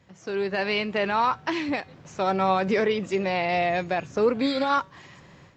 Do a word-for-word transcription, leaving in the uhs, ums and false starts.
Assolutamente no, sono di origine verso Urbino,